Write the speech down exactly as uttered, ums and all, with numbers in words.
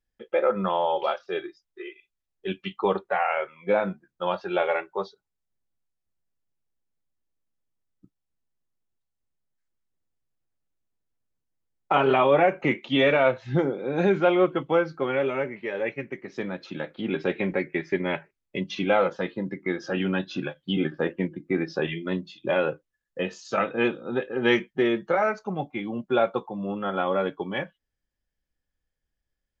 pero no va a ser este el picor tan grande, no va a ser la gran cosa. A la hora que quieras, es algo que puedes comer a la hora que quieras. Hay gente que cena chilaquiles, hay gente que cena enchiladas, hay gente que desayuna chilaquiles, hay gente que desayuna enchiladas. Es, ah, eh, de, de, de entrada es como que un plato común a la hora de comer.